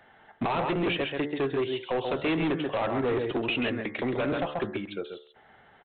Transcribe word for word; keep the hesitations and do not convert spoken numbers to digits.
Martin beschäftigte sich außerdem mit Fragen der historischen Entwicklung seines Fachgebietes.